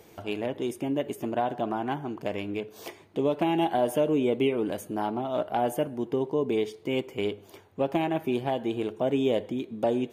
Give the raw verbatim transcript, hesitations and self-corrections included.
दाखिल है, तो इसके अंदर इस्तिमरार का माना हम करेंगे। तो वकाना आज़र यबीउल अस्नामा, और आज़र बुतों को बेचते थे। वकाना फी हादिहिल क़रियति बैत